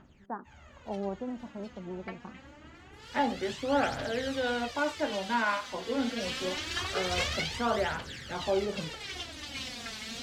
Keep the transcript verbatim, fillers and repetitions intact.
是吧？哦，我真的是很喜欢那个地方。哎，你别说了，呃，这个巴塞罗那好多人跟我说，呃，很漂亮，然后又很